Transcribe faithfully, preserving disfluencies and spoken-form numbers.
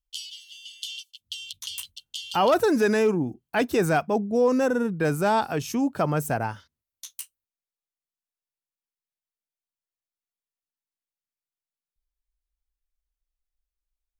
A watan Janairu ake zaɓar gonar da za a shuka masara.